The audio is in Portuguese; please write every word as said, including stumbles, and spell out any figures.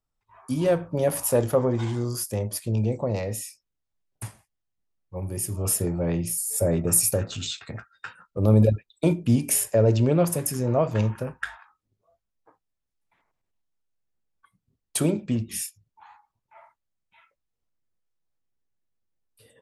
E a minha série favorita de todos os tempos, que ninguém conhece. Vamos ver se você vai sair dessa estatística. O nome dela é Twin Peaks, ela é de mil novecentos e noventa. Twin Peaks.